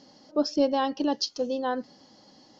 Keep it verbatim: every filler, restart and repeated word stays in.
possiede anche la cittadinanza